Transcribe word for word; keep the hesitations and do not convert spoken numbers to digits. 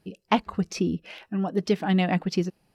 equity and what the different, I know equity is